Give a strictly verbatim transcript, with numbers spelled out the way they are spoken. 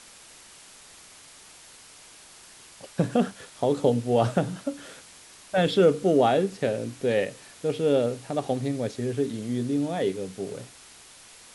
好恐怖啊！但是不完全对，就是它的红苹果其实是隐喻另外一个部位。